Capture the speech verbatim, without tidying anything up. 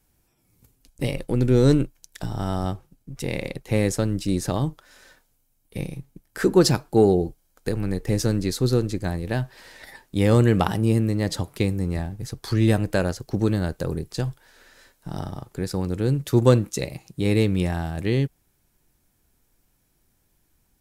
네, 오늘은 어, 이제 대선지서, 예, 크고 작고 때문에 대선지, 소선지가 아니라 예언을 많이 했느냐 적게 했느냐, 그래서 분량 따라서 구분해 놨다고 그랬죠. 어, 그래서 오늘은 두 번째 예레미야를